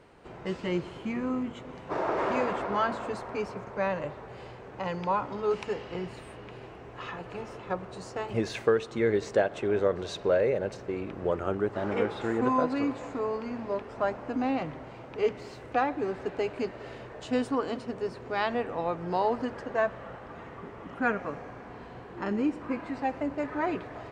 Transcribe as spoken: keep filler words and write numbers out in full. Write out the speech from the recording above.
It's a huge, huge, monstrous piece of granite. And Martin Luther is, I guess, how would you say? His first year, his statue is on display, and it's the one hundredth anniversary of the festival. It truly, truly looks like the man. It's fabulous that they could chisel into this granite or mold it to that. Incredible. And these pictures, I think they're great.